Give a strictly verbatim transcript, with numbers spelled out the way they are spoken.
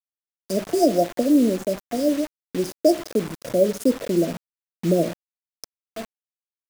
Après avoir terminé sa phrase, le spectre du troll s'écroula, mort.